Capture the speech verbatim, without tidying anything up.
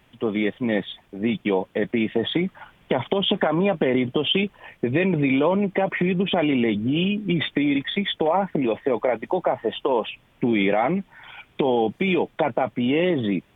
το διεθνές δίκαιο επίθεση και αυτό σε καμία περίπτωση δεν δηλώνει κάποιο είδους αλληλεγγύη ή στήριξη στο άθλιο θεοκρατικό καθεστώς του Ιράν, το οποίο καταπιέζει